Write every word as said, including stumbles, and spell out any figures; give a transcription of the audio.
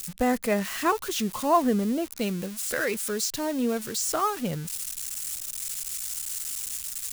Becca, how could you call him a nickname the very first time you ever saw him?